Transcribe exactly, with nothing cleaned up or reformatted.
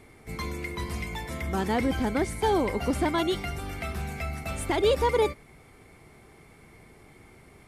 学ぶ楽しさをお子様に。スタディタブレット